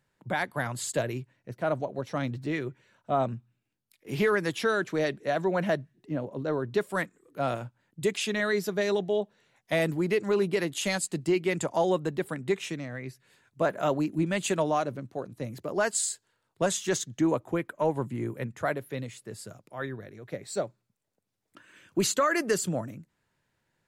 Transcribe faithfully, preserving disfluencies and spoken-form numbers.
background study. It's kind of what we're trying to do. Um, here in the church, we had everyone had, you know, there were different uh, dictionaries available, and we didn't really get a chance to dig into all of the different dictionaries, but uh, we we mentioned a lot of important things. But let's let's just do a quick overview and try to finish this up. Are you ready? Okay, so we started this morning